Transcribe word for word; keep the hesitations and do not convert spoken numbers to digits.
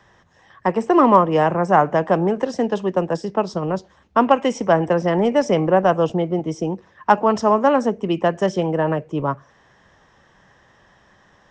Aquesta memòria ressalta que mil tres-cents vuitanta-sis persones van participar entre gener i desembre de dos mil vint-i-cinc a qualsevol de les activitats de gent gran activa.